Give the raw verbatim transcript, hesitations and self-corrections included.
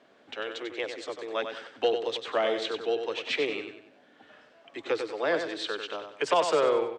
turn, so we can't see something like bolt plus price or bolt plus chain because of the lands that he searched up. It's also